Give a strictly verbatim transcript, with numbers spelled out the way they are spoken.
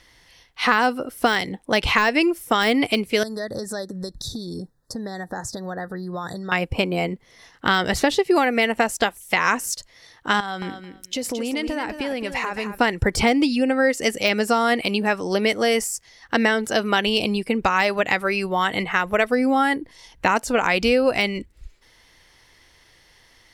Have fun. Like, having fun and feeling good is like the key to manifesting whatever you want, in my opinion. Um, especially if you want to manifest stuff fast. Um, um just, just lean, lean into, into that, that feeling, feeling of having of fun. Pretend the universe is Amazon and you have limitless amounts of money and you can buy whatever you want and have whatever you want. That's what I do. And